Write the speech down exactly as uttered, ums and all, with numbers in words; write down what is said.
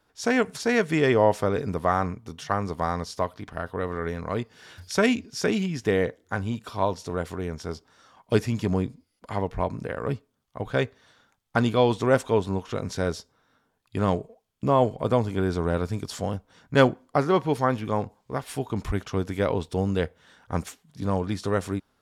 Say a, say a V A R fella in the van, the Transit van at Stockley Park, wherever they're in, right? Say say he's there and he calls the referee and says, I think you might have a problem there, right? Okay? And he goes, the ref goes and looks at it and says, you know, no, I don't think it is a red. I think it's fine. Now, as Liverpool fans, you're going, well, that fucking prick tried to get us done there. And, you know, at least the referee